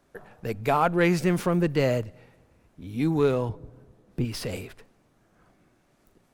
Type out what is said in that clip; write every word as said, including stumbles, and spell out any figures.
that God raised him from the dead, you will be saved.